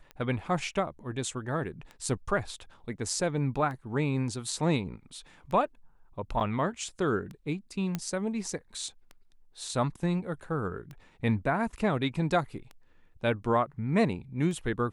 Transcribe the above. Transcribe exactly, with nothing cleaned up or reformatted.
have been hushed up or disregarded, suppressed like the seven black rains of slains. But upon March third, eighteen seventy-six, something occurred in Bath County, Kentucky, that brought many newspaper